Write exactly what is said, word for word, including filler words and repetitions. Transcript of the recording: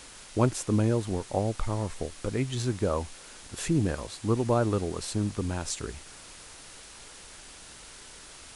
Once the males were all-powerful, but ages ago, the females, little by little, assumed the mastery.